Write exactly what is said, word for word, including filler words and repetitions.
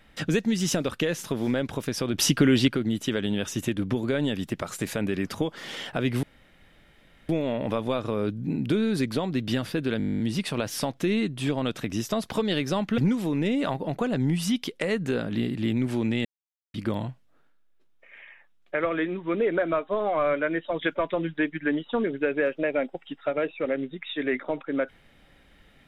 Vous êtes musicien d'orchestre, vous-même professeur de psychologie cognitive à l'Université de Bourgogne, invité par Stéphane Deletreau. Avec vous, on va voir deux exemples des bienfaits de la musique sur la santé durant notre existence. Premier exemple, nouveau-né. En, en quoi la musique aide les, les nouveau-nés Bigan ? Alors les nouveau-nés, même avant euh, la naissance, j'ai pas entendu le début de l'émission, mais vous avez à Genève un groupe qui travaille sur la musique chez les grands prématurés.